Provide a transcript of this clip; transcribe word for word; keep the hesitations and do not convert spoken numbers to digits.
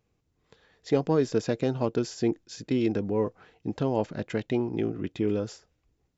Singapore is the second hottest city in the world in terms of attracting new retailers